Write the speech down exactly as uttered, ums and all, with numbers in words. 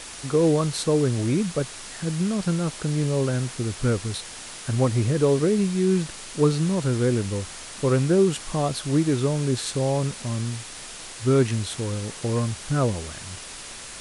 go on sowing wheat, but had not enough communal land for the purpose, and what he had already used was not available, for in those parts wheat is only sown on virgin soil or on fallow land.